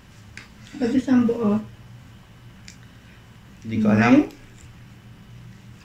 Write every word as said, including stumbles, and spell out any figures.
Ba't isang buo? Hindi ko alam.